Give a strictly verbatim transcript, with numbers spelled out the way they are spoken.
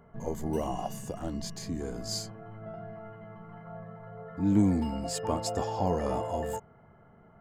of wrath and tears. Looms but the horror of